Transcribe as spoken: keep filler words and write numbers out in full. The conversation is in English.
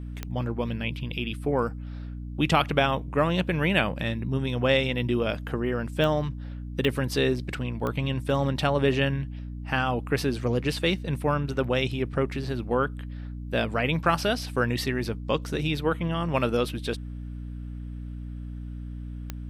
Wonder Woman nineteen eighty-four, we talked about growing up in Reno and moving away and into a career in film, the differences between working in film and television, how Chris's religious faith informs the way he approaches his work, the writing process for a new series of books that he's working on. One of those was just